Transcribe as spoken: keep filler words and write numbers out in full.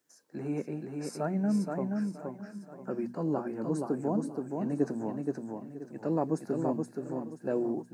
اللي هي ايه ساين فانكشن، فبيطلع يا بوزيتيف واحد يا نيجاتيف واحد، يطلع بوزيتيف واحد لو